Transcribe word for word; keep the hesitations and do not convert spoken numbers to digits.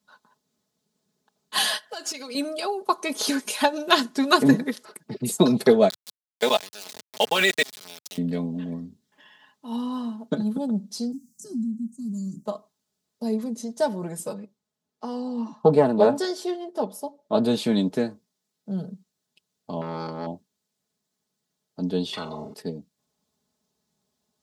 나 지금 임영웅밖에 기억이 안 나. 누나들. 임영웅 배우 아니 배우 아니잖아. 어머니들 중에 임영웅. 아 이분 진짜 누구지? 나, 나 이분 진짜 모르겠어. 아 포기하는 거야? 완전 쉬운 힌트 없어? 완전 쉬운 힌트? 응. 어 완전 쉬운 힌트.